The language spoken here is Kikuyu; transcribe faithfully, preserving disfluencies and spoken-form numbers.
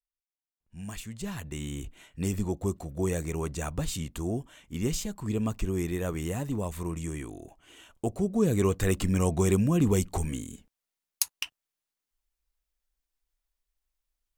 Mashujaa Day nĩ thigũkũ ĩkũngũyagĩrwo njamba citũ iria ciakuire makĩrũĩrĩra wĩyathi wa bũrũri ũyũ. Ũkũngũyagĩrwo tarĩki mĩrongo ĩrĩ mweri wa ikũmi.